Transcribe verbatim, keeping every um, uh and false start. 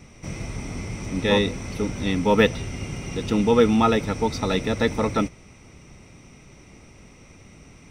Oke, cung bobet, cung bobet malai kakok salai ka tai korok tam